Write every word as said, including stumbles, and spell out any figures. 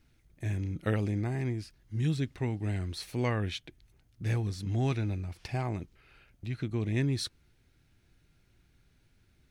and early nineties, music programs flourished. There was more than enough talent. You could go to any school